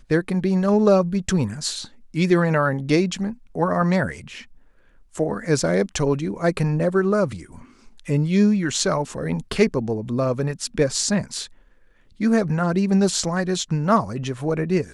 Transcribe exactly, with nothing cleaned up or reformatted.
there can be no love between us, either in our engagement or our marriage. For, as I have told you, I can never love you, and you yourself are incapable of love in its best sense. You have not even the slightest knowledge of what it is.